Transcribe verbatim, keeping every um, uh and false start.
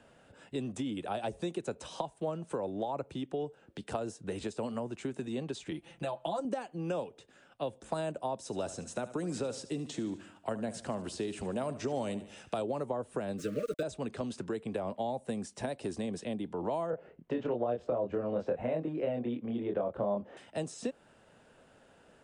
Indeed. I, I think it's a tough one for a lot of people because they just don't know the truth of the industry. Now, on that note of planned obsolescence, that brings us into our next conversation. We're now joined by one of our friends and one of the best when it comes to breaking down all things tech. His name is Andy Barrar, digital lifestyle journalist at handy andy media dot com. And since